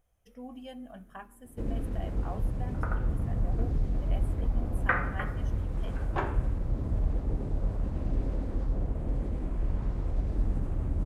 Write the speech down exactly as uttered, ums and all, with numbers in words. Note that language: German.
Studien- und Praxissemester im Ausland gibt es an der Hochschule Esslingen zahlreiche Stipendien.